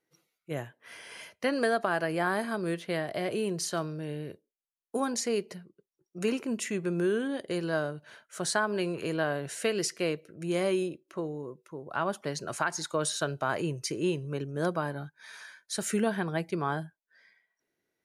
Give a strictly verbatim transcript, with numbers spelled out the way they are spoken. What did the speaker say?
Ja. Den medarbejder, jeg har mødt her, er en, som øh, uanset hvilken type møde eller forsamling eller fællesskab vi er i på, på arbejdspladsen, og faktisk også sådan bare en til en mellem medarbejdere, så fylder han rigtig meget.